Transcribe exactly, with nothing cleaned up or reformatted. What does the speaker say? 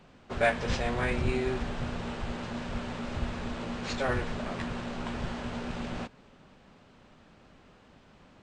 back the same way you started from.